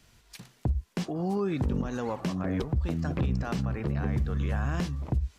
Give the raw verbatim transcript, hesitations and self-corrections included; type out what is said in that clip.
Uy, dumalawa pa kayo. Kitang-kita pa rin ni Idol yan.